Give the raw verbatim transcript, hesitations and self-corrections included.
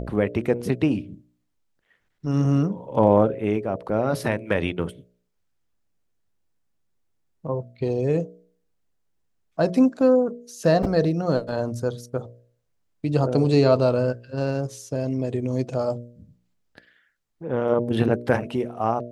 Vatican city हम्म। और एक आपका San Marino. Okay, I think San Marino है आंसर इसका, कि जहाँ तक मुझे याद आ रहा है सैन मेरिनो ही था। मुझे लगता है कि आप